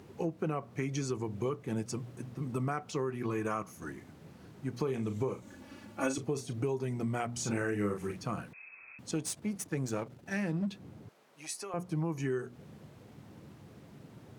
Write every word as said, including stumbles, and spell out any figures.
open up pages of a book and it's a, it, the map's already laid out for you. You play in the book, as opposed to building the map scenario every time. So it speeds things up, and you still have to move your